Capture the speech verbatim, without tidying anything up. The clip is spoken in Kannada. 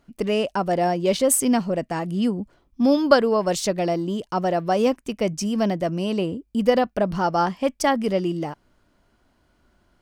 ತ್ರೆ ಅವರ ಯಶಸ್ಸಿನ ಹೊರತಾಗಿಯೂ, ಮುಂಬರುವ ವರ್ಷಗಳಲ್ಲಿ ಅವರ ವೈಯಕ್ತಿಕ ಜೀವನದ ಮೇಲೆ ಇದರ ಪ್ರಭಾವ ಹೆಚ್ಚಾಗಿರಲಿಲ್ಲ.